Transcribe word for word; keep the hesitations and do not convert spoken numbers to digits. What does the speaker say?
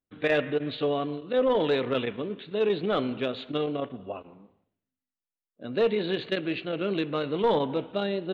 bed and so on, they're all irrelevant. There is none just, no, not one. And that is established not only by the law, but by the